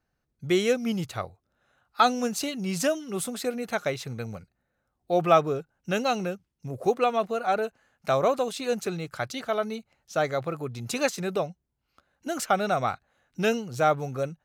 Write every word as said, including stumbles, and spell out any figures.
बेयो मिनिथाव! आं मोनसे निजोम नसुंसेनि थाखाय सोंदोंमोन, अब्लाबो नों आंनो मुखुब लामाफोर आरो दावराव-दावसि ओनसोलनि खाथि-खालानि जायगाफोरखौ दिन्थिगासिनो दं। नों सानो नामा नों जा बुंगोन